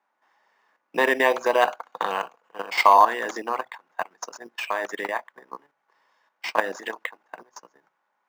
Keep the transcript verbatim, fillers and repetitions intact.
بریم یک ذره شاهای از اینا را کمتر میسازیم. شای از زیر یک میمونه، شای از زیر هم کمتر میسازیم.